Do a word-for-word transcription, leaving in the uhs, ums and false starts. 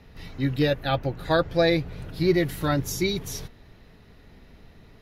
You get Apple CarPlay, heated front seats,